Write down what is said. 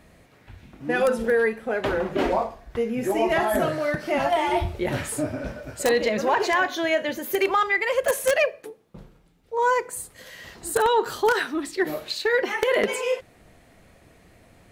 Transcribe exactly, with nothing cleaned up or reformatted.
That was very clever of you. Did you see that somewhere, Kathy? Yes. So did James. Watch out, Juliet. There's a city. Mom, you're going to hit the city blocks. So close. Your shirt hit it.